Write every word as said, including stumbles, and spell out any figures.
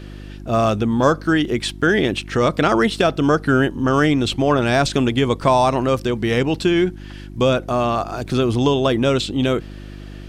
uh, the Mercury Experience truck. And I reached out to Mercury Marine this morning and asked them to give a call. I don't know if they'll be able to, but because uh, it was a little late notice, you know,